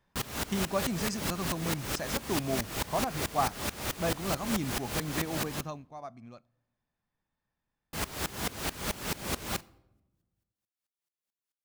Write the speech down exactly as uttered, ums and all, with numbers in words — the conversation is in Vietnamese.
thì quá trình xây dựng giao thông thông minh sẽ rất tù mù, khó đạt hiệu quả. Đây cũng là góc nhìn của kênh vê o vê Giao thông qua bài bình luận.